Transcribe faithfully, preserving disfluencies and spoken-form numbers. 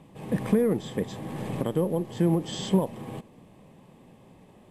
a clearance fit, but I don't want too much slop.